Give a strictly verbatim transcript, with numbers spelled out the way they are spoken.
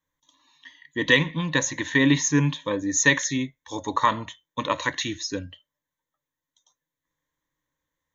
Wir denken, dass sie gefährlich sind, weil sie sexy, provokant und attraktiv sind.